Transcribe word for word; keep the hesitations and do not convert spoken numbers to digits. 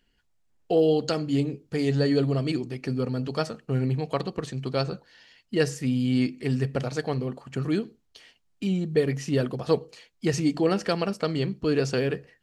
O también pedirle ayuda a algún amigo de que duerma en tu casa, no en el mismo cuarto, pero sí en tu casa. Y así el despertarse cuando escucha un ruido y ver si algo pasó. Y así con las cámaras también podría saber